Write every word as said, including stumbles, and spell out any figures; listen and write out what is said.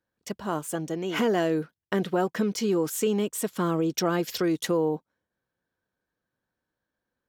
to pass underneath. Hello, and welcome to your Scenic Safari drive-through tour.